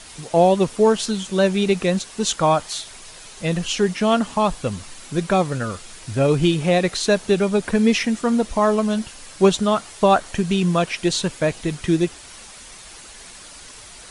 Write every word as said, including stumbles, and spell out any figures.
all the forces levied against the Scots, and Sir John Hotham, the governor, though he had accepted of a commission from the Parliament, was not thought to be much disaffected to the